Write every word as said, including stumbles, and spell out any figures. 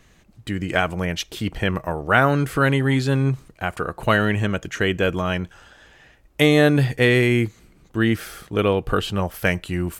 Do the Avalanche keep him around for any reason after acquiring him at the trade deadline? And a brief little personal thank you